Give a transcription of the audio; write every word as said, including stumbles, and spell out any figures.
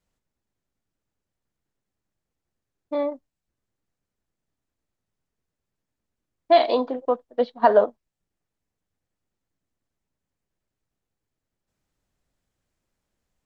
হ্যাঁ, হ্যাঁ, ইন্টেল কোর্সটা বেশ ভালো।